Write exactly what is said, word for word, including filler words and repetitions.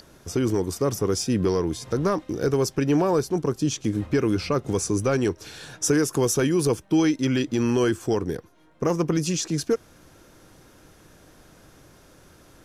союзного государства России и Беларуси. Тогда это воспринималось, ну, практически как первый шаг к воссозданию Советского Союза в той или иной форме. Правда, политический эксперт